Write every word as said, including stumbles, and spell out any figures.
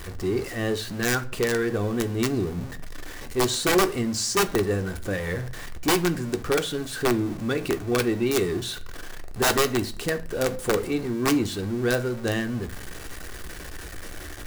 as now carried on in England, is so insipid an affair, even to the persons who make it what it is, that it is kept up for any reason rather than